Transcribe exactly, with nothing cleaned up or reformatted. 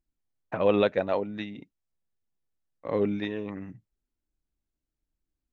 هقول لك انا، قول لي قول لي